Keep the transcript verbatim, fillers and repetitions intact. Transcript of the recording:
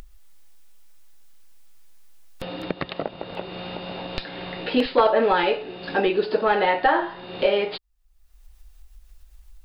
Peace, love, and light. A me gusta planeta. It's